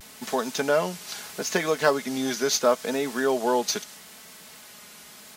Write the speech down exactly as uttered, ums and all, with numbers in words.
important to know. Let's take a look how we can use this stuff in a real world situation.